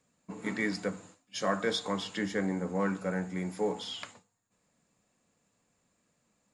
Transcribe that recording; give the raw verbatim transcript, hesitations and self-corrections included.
It is the shortest constitution in the world currently in force.